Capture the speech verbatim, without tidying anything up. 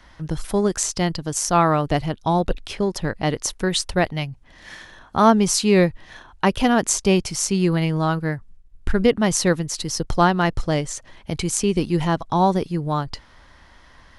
the full extent of a sorrow that had all but killed her at its first threatening. "Ah, monsieur, I cannot stay to see you any longer. Permit my servants to supply my place, and to see that you have all that you want."